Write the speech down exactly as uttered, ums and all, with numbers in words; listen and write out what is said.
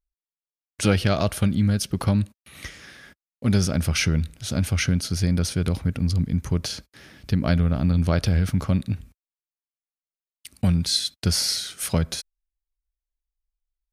solcher Art von E-Mails bekommen. Und das ist einfach schön. Das ist einfach schön zu sehen, dass wir doch mit unserem Input dem einen oder anderen weiterhelfen konnten. Und das freut